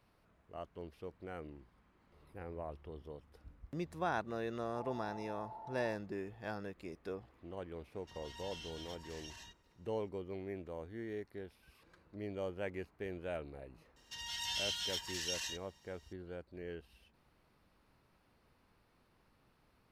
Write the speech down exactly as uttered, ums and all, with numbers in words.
látomszok nem, nem változott. Mit várna ön a Románia leendő elnökétől? Nagyon sok az adó, nagyon dolgozunk mind a hülyék, és mind az egész pénz elmegy. Ezt kell fizetni, azt kell fizetni, és